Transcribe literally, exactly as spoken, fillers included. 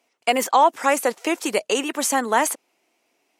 And is all priced at fifty to eighty percent less